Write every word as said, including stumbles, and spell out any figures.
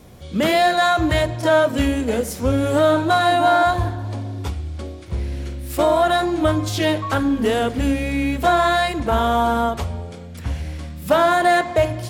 Mellan metavygas früher mal war, fordern manche an der Glühweinbar. War der Bäck